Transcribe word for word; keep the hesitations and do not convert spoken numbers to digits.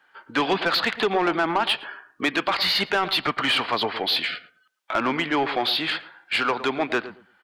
de refaire strictement le même match, mais de participer un petit peu plus sur phase offensive. À nos milieux offensifs, je leur demande d'être